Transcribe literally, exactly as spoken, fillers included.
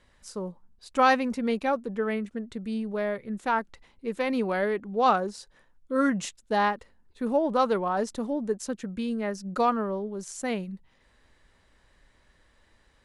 So, striving to make out the derangement to be where, in fact, if anywhere, it was, urged that, to hold otherwise, to hold that such a being as Goneril was sane.